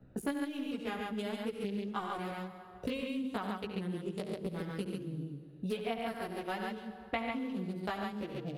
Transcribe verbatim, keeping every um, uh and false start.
Saan na انکشاف کیا کہ فلم اور تھری ڈی ساؤنڈ ٹیکنالوجی کا استعمال کے لیے یہ ایسا کرنے والی پہلی ہندوستانی فلم ہے۔